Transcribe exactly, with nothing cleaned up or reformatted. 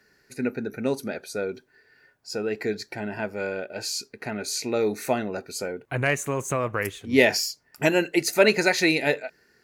up in the penultimate episode, so they could kind of have a, a, a kind of slow final episode. A nice little celebration. Yes. And then it's funny because actually, I,